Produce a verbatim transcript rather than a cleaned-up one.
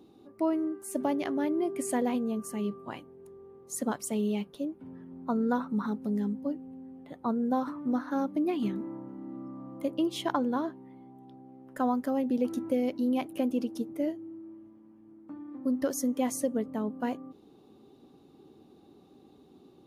pun sebanyak mana kesalahan yang saya buat. Sebab saya yakin Allah Maha Pengampun dan Allah Maha Penyayang. Dan insya-Allah, kawan-kawan, bila kita ingatkan diri kita untuk sentiasa bertaubat,